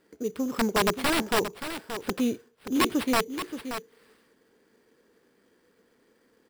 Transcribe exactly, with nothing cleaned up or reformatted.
mit publikum reagerer på, fordi lige pludselig, lige pludselig